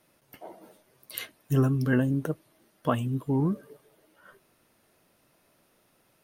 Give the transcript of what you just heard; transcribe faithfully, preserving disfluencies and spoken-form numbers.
நிலம் விளைந்த பைங்கூழ்